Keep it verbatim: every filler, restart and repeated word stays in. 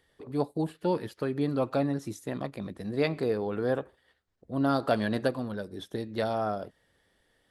Yo justo estoy viendo acá en el sistema que me tendrían que devolver una camioneta como la que usted ya